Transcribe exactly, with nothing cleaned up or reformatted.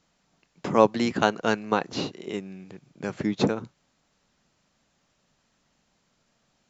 probably can't earn much in the future